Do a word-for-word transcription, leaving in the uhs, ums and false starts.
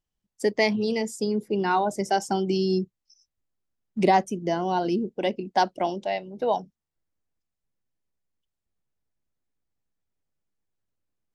Você termina assim o final, a sensação de gratidão, alívio por aquilo que tá pronto, é muito bom.